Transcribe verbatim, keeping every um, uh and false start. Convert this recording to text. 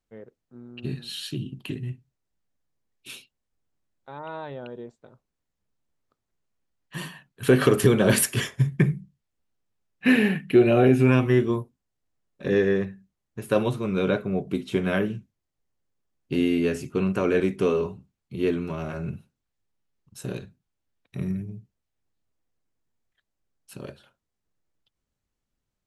A ver. Que mm, sí, que... Ay, a ver esta. Recordé una vez que, que una vez un amigo, eh, estamos con era como Pictionary y así con un tablero y todo. Y el man, vamos a ver, eh, vamos a ver.